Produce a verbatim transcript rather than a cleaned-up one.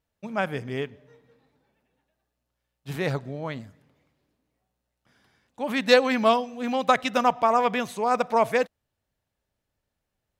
Muito mais vermelho. De vergonha. Convidei o irmão, o irmão está aqui dando a palavra abençoada, profética.